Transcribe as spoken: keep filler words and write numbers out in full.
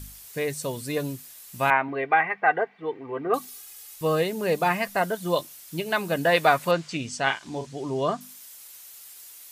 về sầu riêng và mười ba héc ta đất ruộng lúa nước. Với mười ba héc ta đất ruộng, những năm gần đây bà Phơn chỉ xạ một vụ lúa.